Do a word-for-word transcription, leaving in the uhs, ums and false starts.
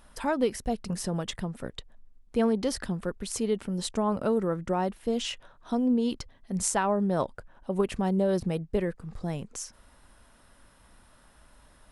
hardly expecting so much comfort. The only discomfort proceeded from the strong odor of dried fish, hung meat, and sour milk, of which my nose made bitter complaints.